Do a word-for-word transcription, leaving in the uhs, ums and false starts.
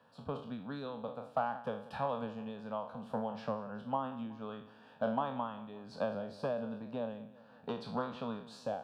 supposed to be real, but the fact of television is it all comes from one showrunner's mind usually, and my mind is, as I said in the beginning, it's racially obsessed.